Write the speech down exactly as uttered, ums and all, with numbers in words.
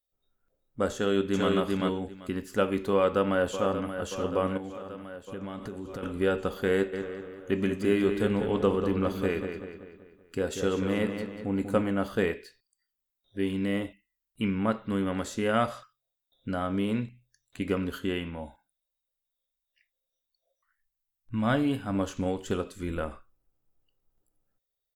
באשר יודעים אנחנו, כי נצלב איתו האדם הישן אשר בנו, למען תבוטל גביית החטא, ובלתי היותנו עוד עבדים לחטא. כי אשר מת הוא ניקה מן החטא. והנה, אם מתנו עם המשיח, נאמין כי גם נחיה עמו. מהי המשמעות של הטבילה?